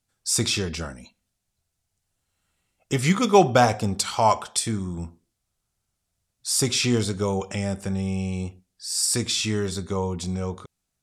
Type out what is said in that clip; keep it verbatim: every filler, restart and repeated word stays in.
six-year journey. If you could go back and talk to six years ago, Anthony, six years ago, Janilka,